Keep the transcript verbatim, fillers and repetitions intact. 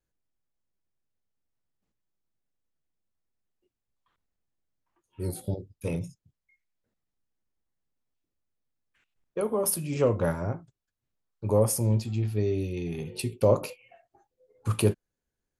Eu fico tenso. Eu gosto de jogar, gosto muito de ver TikTok, porque